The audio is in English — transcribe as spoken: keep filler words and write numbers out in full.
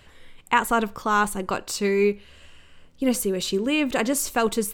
Outside of class, I got to, you know, see where she lived. I just felt as